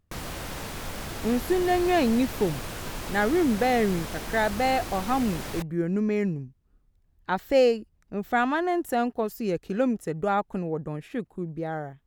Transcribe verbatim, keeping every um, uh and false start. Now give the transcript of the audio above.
Nsu n'enyiwa nnyi famu, na rim bɛyɛ nwen kakra bɛyɛ ɔha mu eduonum enum. Afei, mframa ne ntsɛnkɔ so yɛ kilometer duakron wɔ dɔnhwer kor biara.